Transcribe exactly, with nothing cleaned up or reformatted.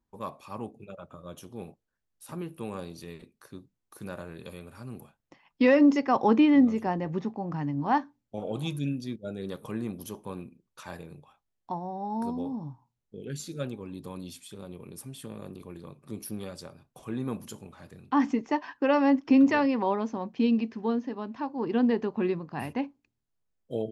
가 바로 그 나라 가가지고 삼 일 동안 이제 그, 그 나라를 여행을 하는 거야. 여행지가 어디든지 간에 그래가지고 무조건 가는 거야? 어, 어디든지 간에 그냥 걸리면 무조건 가야 되는 거야. 그 뭐, 어, 뭐 열 시간이 걸리던 이십 시간이 걸리던 삼십 시간이 걸리던 그건 중요하지 않아. 걸리면 무조건 가야 되는 거야. 아, 진짜? 그러면 그거 굉장히 멀어서 막 비행기 두 번, 세 번 타고 이런 데도 걸리면 가야 돼?